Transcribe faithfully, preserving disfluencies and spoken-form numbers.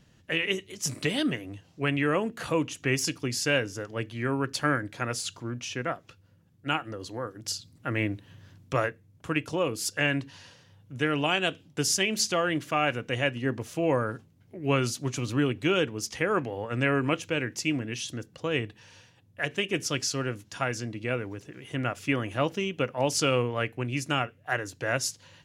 It's damning when your own coach basically says that, like, your return kind of screwed shit up. Not in those words. I mean, but pretty close. And their lineup, the same starting five that they had the year before, was which was really good, was terrible. And they were a much better team when Ish Smith played. I think it's, like, sort of ties in together with him not feeling healthy, but also, like, when he's not at his best,